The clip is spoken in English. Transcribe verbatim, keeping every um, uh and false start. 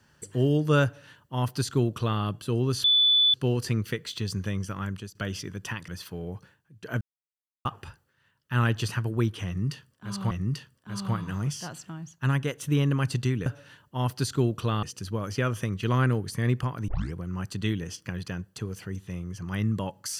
All the after school clubs, all the sporting fixtures and things that I'm just basically the tactless for are up, and I just have a weekend. That's oh. quite end. That's oh, quite nice. That's nice. And I get to the end of my to-do list after school class as well. It's the other thing. July and August, the only part of the year when my to-do list goes down to two or three things, and my inbox